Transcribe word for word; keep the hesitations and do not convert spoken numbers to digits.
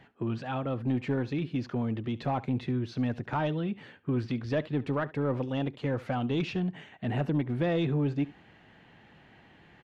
who's out of New Jersey. He's going to be talking to Samantha Kiley, who is the executive director of Atlantic Care Foundation, and Heather McVeigh, who is the